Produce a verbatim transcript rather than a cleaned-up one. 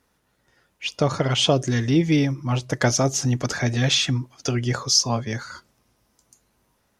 Что хорошо для Ливии, может оказаться неподходящим в других условиях.